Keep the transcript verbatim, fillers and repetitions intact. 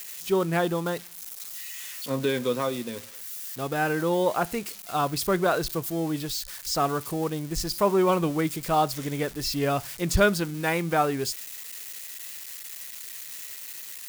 Jordan, how you doing, mate? I'm doing good. How are you doing? Not bad at all. I think uh, we spoke about this before we just started recording. This is probably one of the weaker cards we're going to get this year in terms of name value.